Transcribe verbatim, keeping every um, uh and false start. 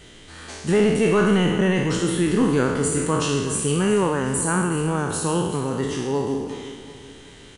Dve, tri godine pre nego što su i drugi orkestri počeli da snimaju, ovaj ansambl imao je apsolutno vodeću ulogu